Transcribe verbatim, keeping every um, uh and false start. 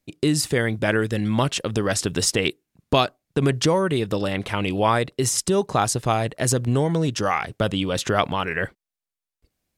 is faring better than much of the rest of the state, but the majority of the land county-wide is still classified as abnormally dry by the U S Drought Monitor.